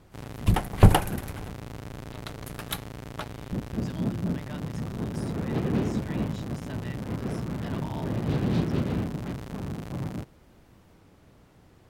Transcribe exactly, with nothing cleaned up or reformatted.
It was only when I got this close to it that the strangeness of it was at all.